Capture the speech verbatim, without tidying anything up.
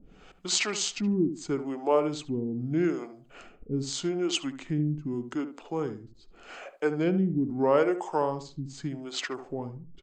Mister Stewart said we might as well noon as soon as we came to a good place, and then he would ride across and see Mister White.